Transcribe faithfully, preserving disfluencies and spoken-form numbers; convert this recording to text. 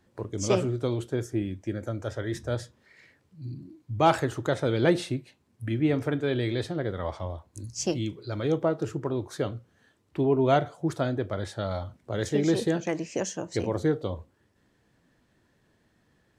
porque me sí. lo ha solicitado usted y tiene tantas aristas. Bach, en su casa de Leipzig, vivía enfrente de la iglesia en la que trabajaba. Sí. Y la mayor parte de su producción tuvo lugar justamente para esa, para esa sí, iglesia. Sí, religioso. Que, sí. por cierto,